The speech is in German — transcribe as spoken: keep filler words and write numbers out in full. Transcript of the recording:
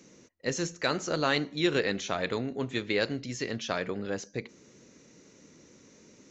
Es ist ganz allein Ihre Entscheidung, und wir werden diese Entscheidung respektieren.